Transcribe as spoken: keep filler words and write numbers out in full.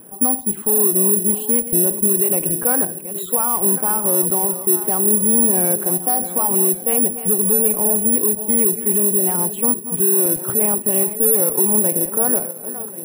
Maintenant qu'il faut modifier notre modèle agricole, soit on part dans ces fermes-usines comme ça, soit on essaye de redonner envie aussi aux plus jeunes générations de se réintéresser au monde agricole.